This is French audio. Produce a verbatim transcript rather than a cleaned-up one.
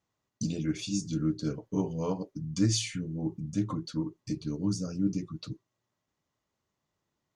Il est le fils de l'auteur Aurore Dessureau-Descoteaux et de Rosario Descoteaux.